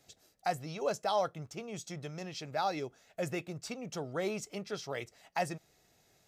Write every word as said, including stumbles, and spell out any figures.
As the U S dollar continues to diminish in value, as they continue to raise interest rates, as in